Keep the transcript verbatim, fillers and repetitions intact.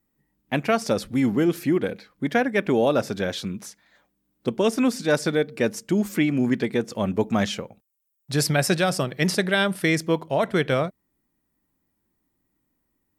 And trust us, we will feud it. We try to get to all our suggestions. The person who suggested it gets two free movie tickets on Book My Show. Just message us on Instagram, Facebook, or Twitter